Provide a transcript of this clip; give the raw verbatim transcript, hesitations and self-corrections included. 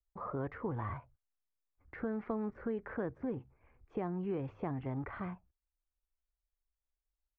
何处来？春风催客醉，江月向人开。